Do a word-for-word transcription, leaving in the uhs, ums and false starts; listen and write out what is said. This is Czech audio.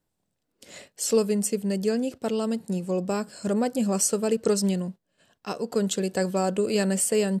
Slovinci v nedělních parlamentních volbách hromadně hlasovali pro změnu a ukončili tak vládu Janese Janše.